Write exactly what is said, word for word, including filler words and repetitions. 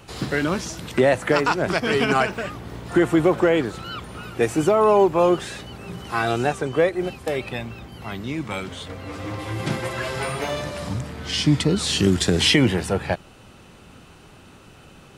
Very nice. Yeah, it's great, isn't it? Very nice. Griff, we've upgraded. This is our old boat, and unless I'm greatly mistaken, our new boat. Shooters? Shooters. Shooters, OK.